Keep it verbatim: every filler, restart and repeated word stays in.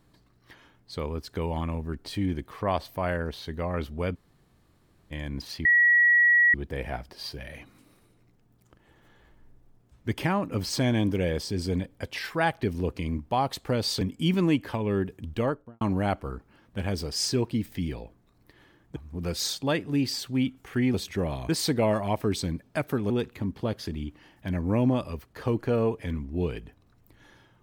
So let's go on over to the Crossfire Cigars web and see what they have to say. The Count of San Andres is an attractive-looking, box-pressed and evenly colored dark brown wrapper that has a silky feel. With a slightly sweet pre-less draw, this cigar offers an effortless complexity and aroma of cocoa and wood.